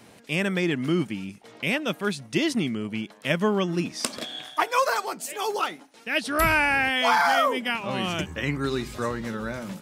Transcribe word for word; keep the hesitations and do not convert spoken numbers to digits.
animated movie and the first Disney movie ever released. I know that one, Snow White. That's right. Wow. Jamie got oh, one. He's angrily throwing it around.